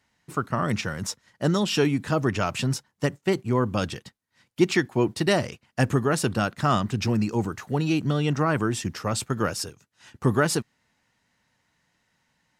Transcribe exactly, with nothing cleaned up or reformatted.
for car insurance, and they'll show you coverage options that fit your budget. Get your quote today at Progressive dot com to join the over twenty-eight million drivers who trust Progressive. Progressive.